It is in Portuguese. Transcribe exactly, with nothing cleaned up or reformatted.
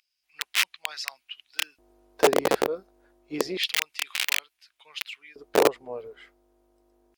No ponto mais alto de Tarifa existe um antigo forte construído pelos mouros.